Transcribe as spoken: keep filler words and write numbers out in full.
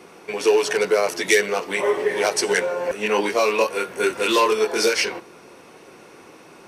It was always going to be after game that we, we had to win. You know, we've had a lot of, a, a lot of the possession.